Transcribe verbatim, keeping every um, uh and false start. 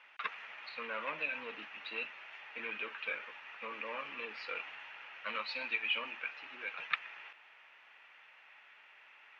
Son avant-dernier député est le docteur Rondon Nelson, un ancien dirigeant du Parti libéral.